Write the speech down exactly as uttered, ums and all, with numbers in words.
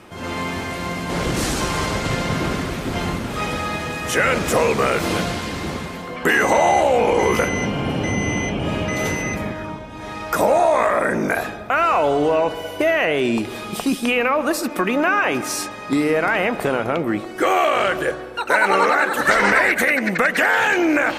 Gentlemen, behold! Corn! Oh, well, hey. You know, this is pretty nice. Yeah, and I am kind of hungry. Good! Then let the mating begin!